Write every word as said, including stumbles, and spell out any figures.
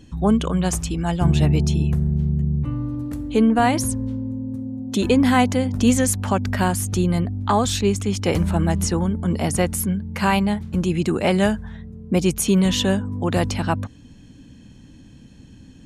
rund um das Thema Longevity. Hinweis: Die Inhalte dieses Podcasts dienen ausschließlich der Information und ersetzen keine individuelle, medizinische oder therapeutische